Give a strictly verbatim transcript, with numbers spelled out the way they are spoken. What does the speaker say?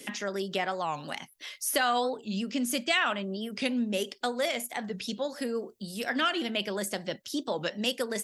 naturally get along with. So you can sit down and you can make a list of the people who you, or not even make a list of the people, but make a list